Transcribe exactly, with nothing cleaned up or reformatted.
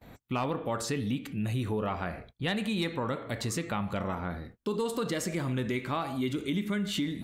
Flower pot से leak नहीं हो रहा है, यानी कि ये प्रोडक्ट अच्छे से काम कर रहा है। तो दोस्तों जैसे कि हमने देखा, ये जो एलिफेंट शील्ड